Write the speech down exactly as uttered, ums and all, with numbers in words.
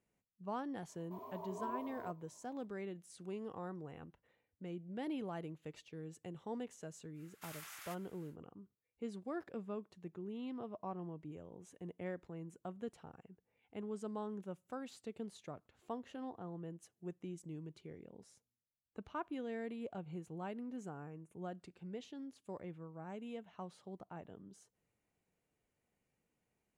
Von Nessen, a designer of the celebrated swing arm lamp, made many lighting fixtures and home accessories out of spun aluminum. His work evoked the gleam of automobiles and airplanes of the time, and was among the first to construct functional elements with these new materials. The popularity of his lighting designs led to commissions for a variety of household items.